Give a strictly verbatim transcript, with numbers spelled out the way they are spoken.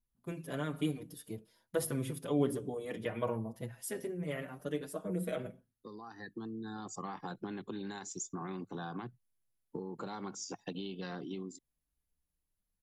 كنت انام فيها من التفكير. بس لما شفت اول زبون يرجع مره مرتين حسيت اني يعني على طريقه صح وانه في امل. والله أتمنى صراحة، أتمنى كل الناس يسمعون كلامك، وكلامك حقيقة يوزن.